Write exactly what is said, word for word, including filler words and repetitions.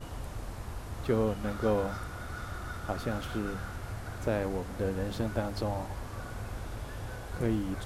就能够好像是在我们的人生当中可以